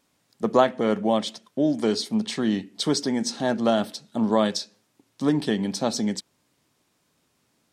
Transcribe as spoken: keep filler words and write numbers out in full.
The blackbird watched all this from the tree, twisting its head left and right, blinking and tutting its